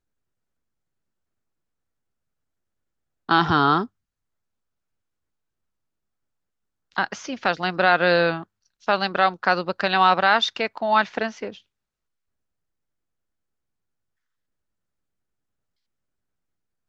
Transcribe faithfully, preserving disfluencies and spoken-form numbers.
Aham. Ah, sim, faz lembrar, eh, faz lembrar um bocado o bacalhau à Brás, que é com alho francês.